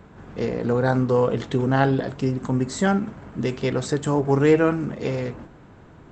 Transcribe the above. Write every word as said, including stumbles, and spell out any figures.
eh, logrando el tribunal adquirir convicción de que los hechos ocurrieron eh,